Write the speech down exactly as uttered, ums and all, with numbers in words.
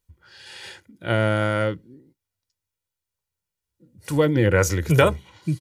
А, това ми е разликата. Да.